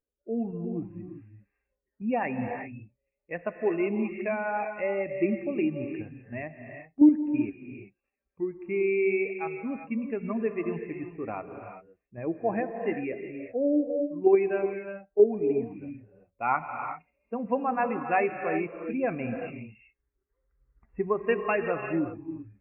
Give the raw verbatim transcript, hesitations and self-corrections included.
ou luzes? E aí? Essa polêmica é bem polêmica, né? Por quê? Porque as duas químicas não deveriam ser misturadas, né? O correto seria ou loira ou lisa, tá? Então vamos analisar isso aí friamente. Se você faz as luzes